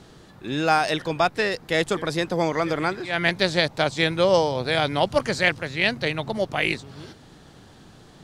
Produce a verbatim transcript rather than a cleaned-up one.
La, el combate que ha hecho el presidente Juan Orlando Hernández? Obviamente se está haciendo, o sea, no porque sea el presidente y no como país.